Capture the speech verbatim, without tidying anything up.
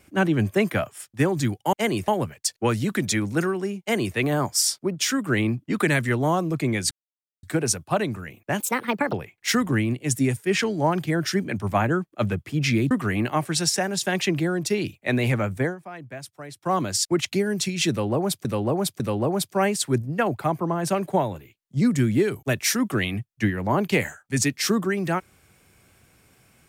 not even think of. They'll do all, any, all of it, while you can do literally anything else. With TruGreen, you can have your lawn looking as good as a putting green. That's not hyperbole. TruGreen is the official lawn care treatment provider of the P G A. TruGreen offers a satisfaction guarantee, and they have a verified best price promise, which guarantees you the lowest for the lowest for the lowest price with no compromise on quality. You do you. Let TruGreen do your lawn care. Visit TruGreen dot com.